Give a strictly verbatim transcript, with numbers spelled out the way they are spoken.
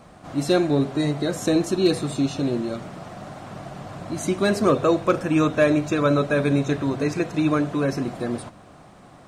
इसे हम बोलते हैं क्या, सेंसरी एसोसिएशन एरिया। इस सीक्वेंस में होता है, ऊपर थ्री होता है, नीचे वन होता है, फिर नीचे टू होता है, इसलिए थ्री वन टू ऐसे लिखते हैं हम इसको।